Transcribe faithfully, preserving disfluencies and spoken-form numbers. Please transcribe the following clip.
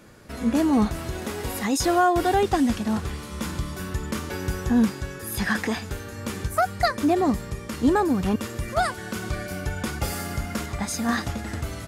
でも最初は驚いたんだけど、うんすごく。そっか。でも今も連私は